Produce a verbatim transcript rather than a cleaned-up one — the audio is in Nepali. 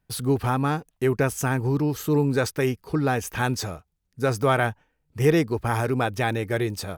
यस गुफामा एउटा साँघुरो सुरुङजस्तै खुल्ला स्थान छ जसद्वारा धेरै गुफाहरूमा जाने गरिन्छ।